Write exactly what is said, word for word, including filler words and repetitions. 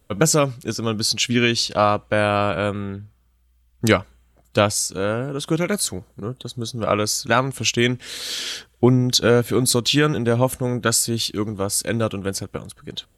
besser, ist immer ein bisschen schwierig, aber ähm, ja, das, äh, das gehört halt dazu. Ne? Das müssen wir alles lernen, verstehen und äh, für uns sortieren in der Hoffnung, dass sich irgendwas ändert und wenn es halt bei uns beginnt.